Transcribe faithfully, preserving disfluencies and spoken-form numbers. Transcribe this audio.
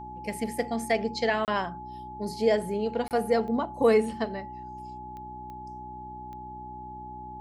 que assim você consegue tirar uma, uns diazinhos para fazer alguma coisa, né?